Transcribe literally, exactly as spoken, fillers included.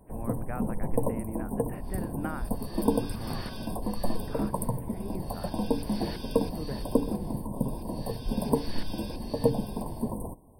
form. God's like, I can stand you now. That, that is not what's wrong. God saves us so that